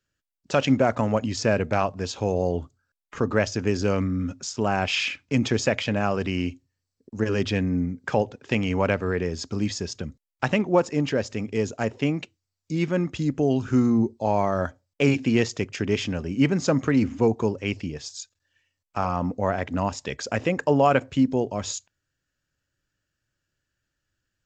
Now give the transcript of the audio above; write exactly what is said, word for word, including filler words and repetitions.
Touching back on what you said about this whole progressivism slash intersectionality, religion, cult thingy, whatever it is, belief system. I think what's interesting is I think even people who are atheistic traditionally, even some pretty vocal atheists um, or agnostics, I think a lot of people are st-